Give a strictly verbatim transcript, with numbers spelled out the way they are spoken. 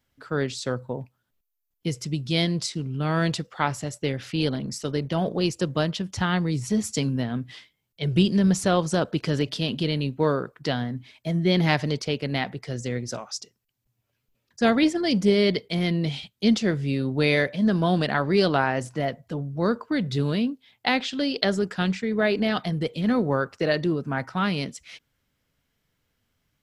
Courage Circle is to begin to learn to process their feelings so they don't waste a bunch of time resisting them and beating themselves up because they can't get any work done and then having to take a nap because they're exhausted. So I recently did an interview where in the moment I realized that the work we're doing actually as a country right now and the inner work that I do with my clients